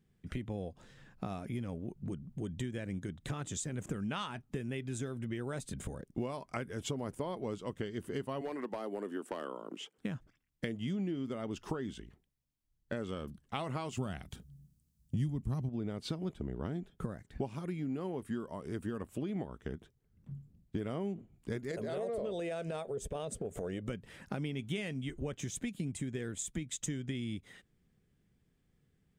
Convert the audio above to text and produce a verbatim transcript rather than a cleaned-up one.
people, uh, you know, would would do that in good conscience. And if they're not, then they deserve to be arrested for it. Well, I, so my thought was, okay, if, if I wanted to buy one of your firearms, yeah, and you knew that I was crazy as a outhouse rat, you would probably not sell it to me, right? Correct. Well, how do you know if you're if you're at a flea market? You know, it, it, I mean, I ultimately, know. I'm not responsible for you. But I mean, again, you, what you're speaking to there speaks to the